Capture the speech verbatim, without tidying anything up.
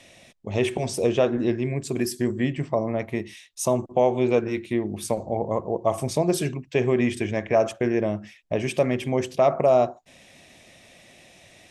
Respons- eu já li li muito sobre esse vídeo falando, né, que são povos ali que o- são o- a, a função desses grupos terroristas, né, criados pelo Irã é justamente mostrar para